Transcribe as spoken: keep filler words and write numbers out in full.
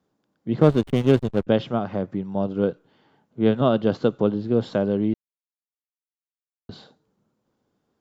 because the changes in the benchmark have been moderate, we have not adjusted political salaries